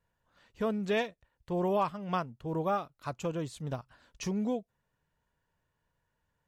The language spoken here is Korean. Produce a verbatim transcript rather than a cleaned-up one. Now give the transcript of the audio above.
현재 도로와 항만, 도로가 갖춰져 있습니다. 중국